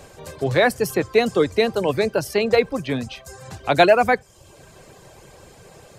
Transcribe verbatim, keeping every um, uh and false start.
O resto é setenta, oitenta, noventa, cem, daí por diante. A galera vai